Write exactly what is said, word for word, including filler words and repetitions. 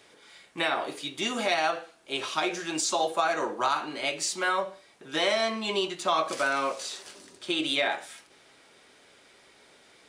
Now, if you do have a hydrogen sulfide or rotten egg smell, then you need to talk about K D F.